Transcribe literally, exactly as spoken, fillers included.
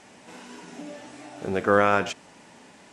in the garage.